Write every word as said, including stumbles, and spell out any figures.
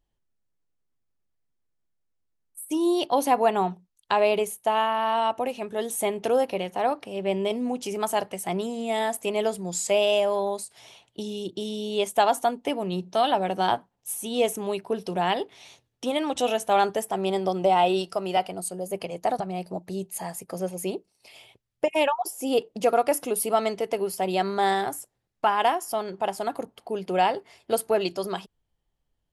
Sí, o sea, bueno, a ver, está, por ejemplo, el centro de Querétaro, que venden muchísimas artesanías, tiene los museos y, y está bastante bonito, la verdad, sí es muy cultural. Tienen muchos restaurantes también en donde hay comida que no solo es de Querétaro, también hay como pizzas y cosas así. Pero sí, yo creo que exclusivamente te gustaría más para, son, para zona cult- cultural los pueblitos mágicos.